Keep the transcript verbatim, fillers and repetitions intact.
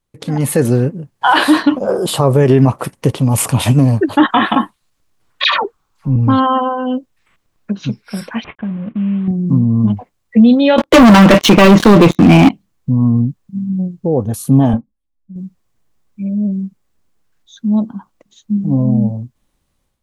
気にせずえー喋りまくってきますからね。うん、ああ、そっか、確かに。うん。なんうん、か国によってもなんか違いそうですね。うん、うん。そうですね。うん、えーそうなんですね。うん、